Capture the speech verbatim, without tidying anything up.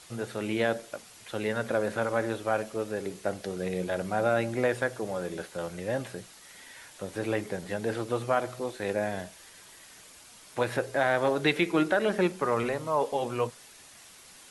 donde solía, solían atravesar varios barcos del, tanto de la armada inglesa como de la estadounidense. Entonces la intención de esos dos barcos era pues uh, dificultarles el problema o, o bloquear